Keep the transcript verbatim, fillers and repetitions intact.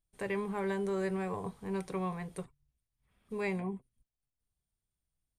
Estaremos hablando de nuevo en otro momento. Bueno.